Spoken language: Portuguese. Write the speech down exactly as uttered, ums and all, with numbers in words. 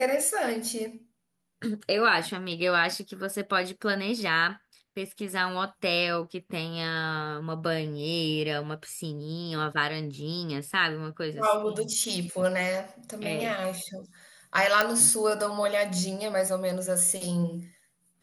Interessante. Eu acho, amiga, eu acho que você pode planejar, pesquisar um hotel que tenha uma banheira, uma piscininha, uma varandinha, sabe? Uma coisa Algo do assim. tipo, né? Também É. acho. Aí lá no sul eu dou uma olhadinha, mais ou menos assim,